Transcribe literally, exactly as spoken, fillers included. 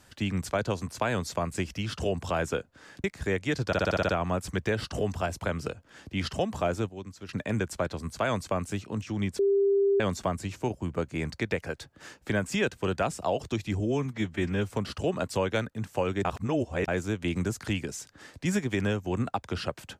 stiegen zweitausendzweiundzwanzig die Strompreise. Die Politik reagierte da, da, da damals mit der Strompreisbremse. Die Strompreise wurden zwischen Ende zweitausendzweiundzwanzig und Juni zweitausendzweiundzwanzig vorübergehend gedeckelt. Finanziert wurde das auch durch die hohen Gewinne von Stromerzeugern infolge der Preise wegen des Krieges. Diese Gewinne wurden abgeschöpft.